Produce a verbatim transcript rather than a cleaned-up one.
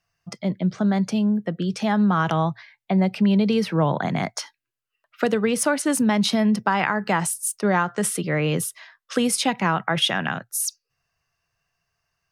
in implementing the B TAM model and the community's role in it. For the resources mentioned by our guests throughout the series, please check out our show notes.